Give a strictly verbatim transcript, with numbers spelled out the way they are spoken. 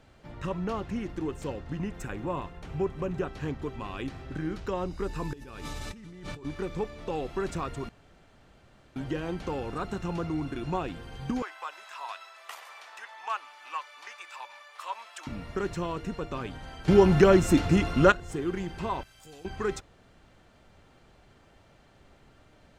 ทำหน้าที่ตรวจสอบวินิจฉัยว่าบทบัญญัติแห่งกฎหมายหรือการกระทำใดๆที่มีผลกระทบต่อประชาชนแย้งต่อรัฐธรรมนูญหรือไม่ด้วยปณิธานยึดมั่นหลักนิติธรรมค้ำจุนประชาธิปไตยห่วงใยสิทธิและเสรีภาพของประชา